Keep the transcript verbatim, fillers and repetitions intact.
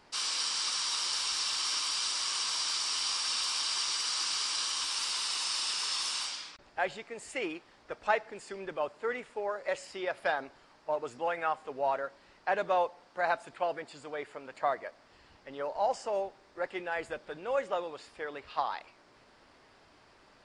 As you can see, the pipe consumed about thirty-four S C F M while it was blowing off the water at about perhaps twelve inches away from the target. And you'll also recognize that the noise level was fairly high.